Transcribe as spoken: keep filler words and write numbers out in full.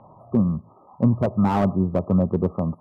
in technologies that can make a difference.